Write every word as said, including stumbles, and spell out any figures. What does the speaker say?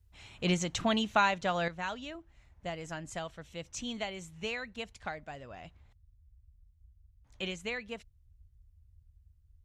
It is a twenty-five dollars value that is on sale for fifteen dollars. That is their gift card, by the way. It is their gift